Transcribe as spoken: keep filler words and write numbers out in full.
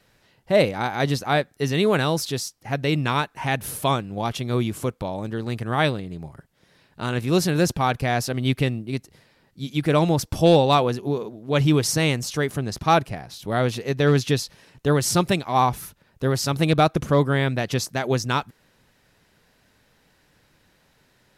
hey, I, I just, I is anyone else just, had they not had fun watching O U football under Lincoln Riley anymore? Uh, and if you listen to this podcast, I mean, you can, you, you could almost pull a lot with what he was saying straight from this podcast, where I was, there was just, there was something off. There was something about the program that just, that was not